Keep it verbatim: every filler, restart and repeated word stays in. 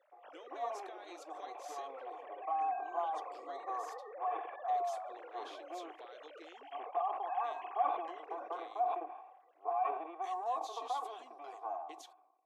No Man's Sky is quite simply the world's greatest exploration survival game and urban game, and that's just fine by me. It's